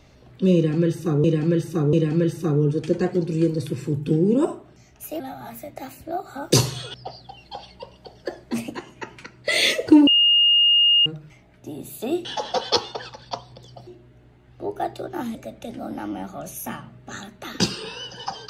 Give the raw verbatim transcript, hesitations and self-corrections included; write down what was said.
Mira, hazme el favor, mira, hazme el favor, mira, hazme el favor. ¿Usted está construyendo su futuro? Sí, la base está floja. ¿Cómo? Dice, búscate una que tenga una mejor zapata.